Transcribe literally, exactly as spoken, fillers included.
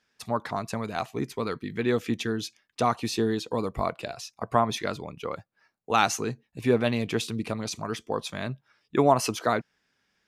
to more content with athletes, whether it be video features, docuseries, or other podcasts. I promise you guys will enjoy. Lastly, if you have any interest in becoming a smarter sports fan, you'll want to subscribe